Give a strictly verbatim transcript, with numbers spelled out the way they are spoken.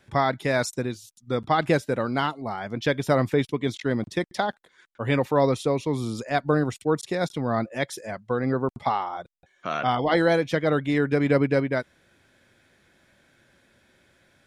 podcast that is the podcast that are not live. And check us out on Facebook, Instagram, and TikTok. Our handle for all those socials is at Burning River Sportscast, and we're on X at Burning River Pod. Pod. Uh, while you're at it, check out our gear, w w w dot